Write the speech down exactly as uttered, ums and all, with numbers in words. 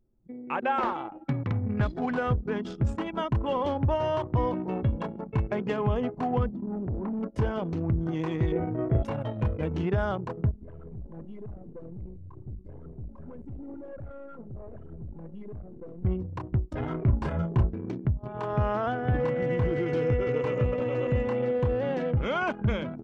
Ada nakula fresh si makombo oh, oh. Haijawahi kuwa chungu ni tamu nye najiramba najiramba mi najiramba mi